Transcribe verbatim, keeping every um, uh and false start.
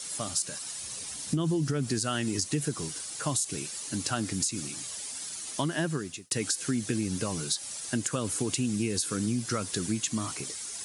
faster. Novel drug design is difficult, costly, and time-consuming. On average, it takes three billion dollars and twelve to fourteen years for a new drug to reach market.